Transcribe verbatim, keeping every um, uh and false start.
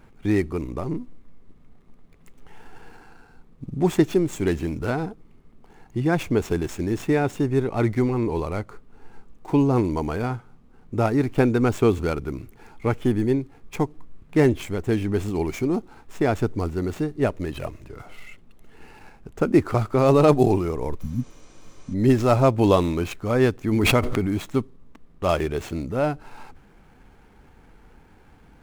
Reagan'dan. Bu seçim sürecinde yaş meselesini siyasi bir argüman olarak kullanmamaya dair kendime söz verdim. Rakibimin çok genç ve tecrübesiz oluşunu siyaset malzemesi yapmayacağım diyor. Tabii kahkahalara boğuluyor orada. Mizaha bulanmış, gayet yumuşak bir üslup dairesinde